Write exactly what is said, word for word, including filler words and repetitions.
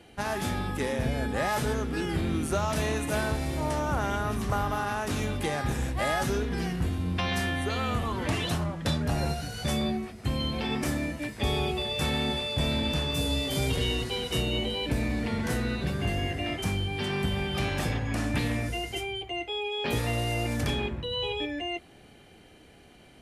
How you can have the blues all these times, mama, you can have the blues.